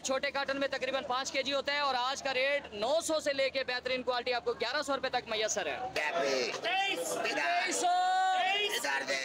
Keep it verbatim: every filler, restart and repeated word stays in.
छोटे कार्टन में तकरीबन पाँच के जी होता है और आज का रेट नौ सौ से लेके बेहतरीन क्वालिटी आपको ग्यारह सौ रुपए तक मैसर है।